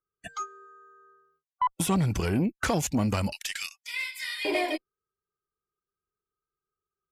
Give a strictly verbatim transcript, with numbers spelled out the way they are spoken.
Sonnenbrillen kauft man beim Optiker.